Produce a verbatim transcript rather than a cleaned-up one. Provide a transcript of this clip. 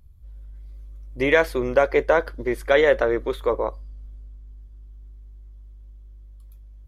Dira zundaketak Bizkaia eta Gipuzkoako.